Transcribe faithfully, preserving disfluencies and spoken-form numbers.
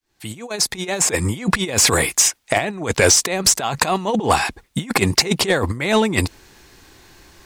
for U S P S and U P S rates. And with the Stamps dot com mobile app, you can take care of mailing and